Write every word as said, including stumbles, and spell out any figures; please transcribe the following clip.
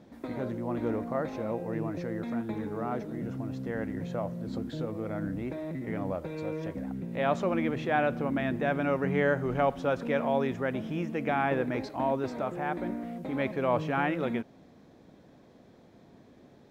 Because if you want to go to a car show, or you want to show your friends in your garage, or you just want to stare at it yourself, this looks so good underneath, you're going to love it. So let's check it out. Hey, I also want to give a shout out to my man Devin over here, who helps us get all these ready. He's the guy that makes all this stuff happen. He makes it all shiny. Look at